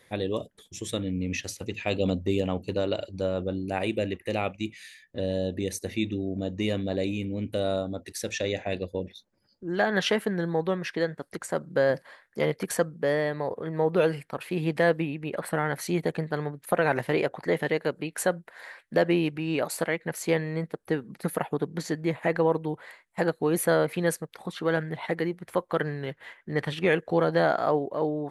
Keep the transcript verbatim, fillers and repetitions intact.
على الوقت، خصوصا اني مش هستفيد حاجه ماديا او كده. لا، ده بل اللعيبه اللي بتلعب دي آه، بيستفيدوا ماديا ملايين، وانت ما بتكسبش اي حاجه خالص. لا، انا شايف ان الموضوع مش كده. انت بتكسب، يعني بتكسب مو- الموضوع الترفيهي ده بي بيأثر على نفسيتك. انت لما بتتفرج على فريقك وتلاقي فريقك بيكسب، ده بي بيأثر عليك نفسيا، ان انت بت- بتفرح وتتبسط. دي حاجة برضو حاجة كويسة. في ناس ما بتاخدش بالها من الحاجة دي، بتفكر ان ان تشجيع الكورة ده او او